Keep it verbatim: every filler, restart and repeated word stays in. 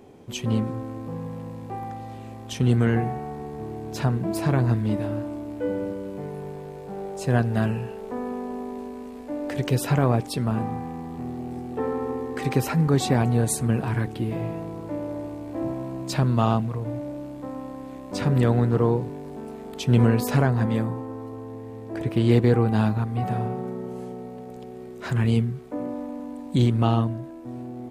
주님, 주님을 참 사랑합니다. 지난날 그렇게 살아왔지만 그렇게 산 것이 아니었음을 알았기에 참 마음으로, 참 영혼으로 주님을 사랑하며 그렇게 예배로 나아갑니다. 하나님, 이 마음